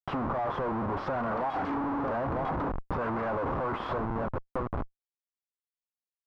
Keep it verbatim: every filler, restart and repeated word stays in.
cross over the center line. Okay? So we have a first and we have a